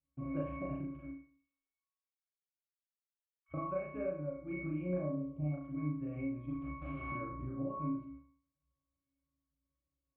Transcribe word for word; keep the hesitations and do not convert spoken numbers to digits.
The head. Well, that's uh, the weekly email this past Wednesday. As you your, your bulletins